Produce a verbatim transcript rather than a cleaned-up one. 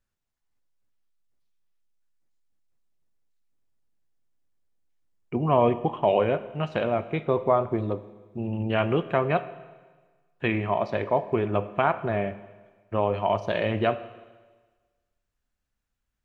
Đúng rồi, quốc hội á, nó sẽ là cái cơ quan quyền lực ừ, nhà nước cao nhất, thì họ sẽ có quyền lập pháp nè, rồi họ sẽ giám